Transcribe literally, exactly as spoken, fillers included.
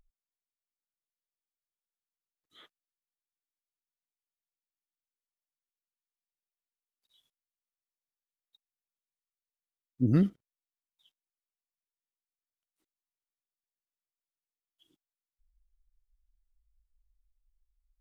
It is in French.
Mmh mh.